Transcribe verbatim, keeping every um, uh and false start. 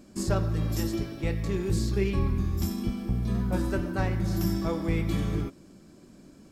Something just to get to sleep, 'cause the nights are way too